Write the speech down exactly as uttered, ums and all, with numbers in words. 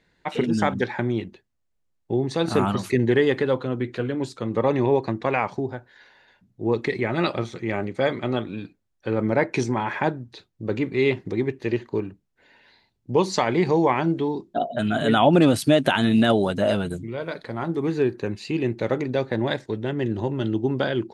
فارس عبد فيلم. الحميد. ومسلسل في اعرف. اسكندريه كده، وكانوا بيتكلموا اسكندراني، وهو كان طالع اخوها. وك... يعني انا أص- يعني فاهم انا ال- لما اركز مع حد بجيب ايه، بجيب التاريخ كله. بص عليه، هو عنده انا انا عمري ما سمعت عن النوة ده ابدا. لا لا، كان عنده بذر التمثيل. انت الراجل ده كان واقف قدام ان هم النجوم بقى